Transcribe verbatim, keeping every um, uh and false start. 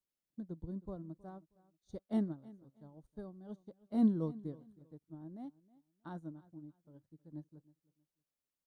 מדברים פה על מצב שאין מה לעשות, שהרופא אומר שאין לו דרך לתת מענה, אז אנחנו נצטרך להיכנס